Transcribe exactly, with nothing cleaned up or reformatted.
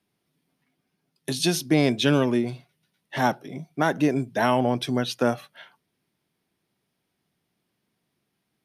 it's just being generally happy, not getting down on too much stuff.